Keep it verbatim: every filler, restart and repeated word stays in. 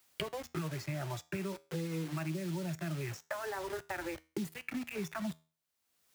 Todos lo deseamos, pero eh, Maribel, buenas tardes. Hola, buenas tardes. ¿Usted cree que estamos